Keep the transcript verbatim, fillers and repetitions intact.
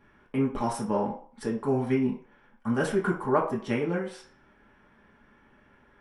"Impossible," said Gourville, "unless we could corrupt the jailers."